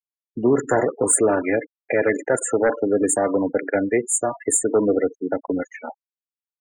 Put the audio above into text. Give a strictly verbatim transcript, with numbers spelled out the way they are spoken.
Durtar Oslager era il terzo porto dell'esagono per grandezza e secondo per attività commerciale.